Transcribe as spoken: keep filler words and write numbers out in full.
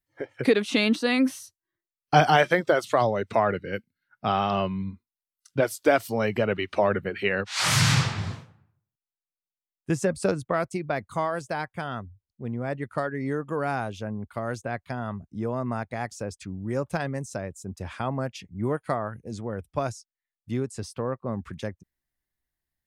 could have changed things? I, I think that's probably part of it. Um, that's definitely going to be part of it here. This episode is brought to you by Cars dot com. When you add your car to your garage on Cars dot com, you'll unlock access to real-time insights into how much your car is worth. Plus, view its historical and projected